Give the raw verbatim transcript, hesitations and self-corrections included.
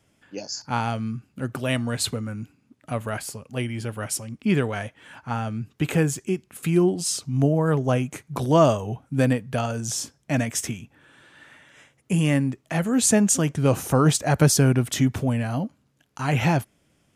Yes. Um, or glamorous women of wrestling, ladies of wrestling, either way, um, because it feels more like Glow than it does N X T. And ever since like the first episode of two point oh, I have